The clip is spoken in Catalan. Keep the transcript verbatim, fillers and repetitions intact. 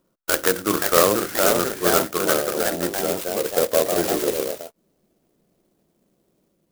Aquest dorsal ja no es poden tornar a utilitzar per cap altre jugador.